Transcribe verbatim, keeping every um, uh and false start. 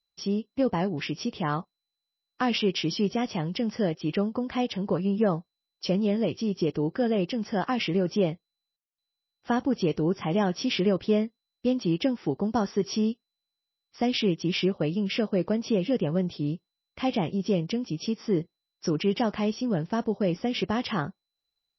及六百五十七条。二是持续加强政策集中公开成果运用，全年累计解读各类政策二十六件，发布解读材料七十六篇，编辑政府公报四期。三是及时回应社会关切热点问题，开展意见征集七次，组织召开新闻发布会三十八场，